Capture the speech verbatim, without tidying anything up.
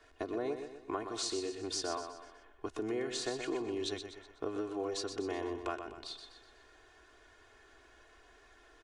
At length, Michael seated himself with the mere sensual music of the voice of the man in buttons.